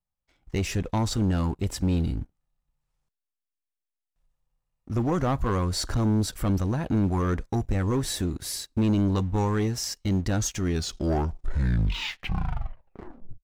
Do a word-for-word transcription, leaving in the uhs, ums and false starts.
They should also know its meaning. The word operos comes from the Latin word operosus, meaning laborious, industrious, or painstaking.